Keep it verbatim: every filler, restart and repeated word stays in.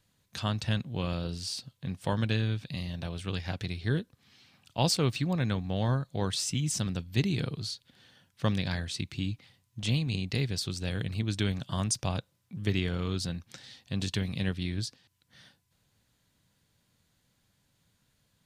content was informative, and I was really happy to hear it. Also, if you want to know more or see some of the videos from the I R C P, Jamie Davis was there, and he was doing on-spot videos and, and just doing interviews.